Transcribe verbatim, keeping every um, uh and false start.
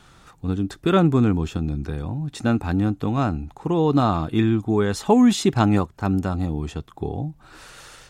오늘 좀 특별한 분을 모셨는데요. 지난 반년 동안 코로나십구의 서울시 방역 담당해 오셨고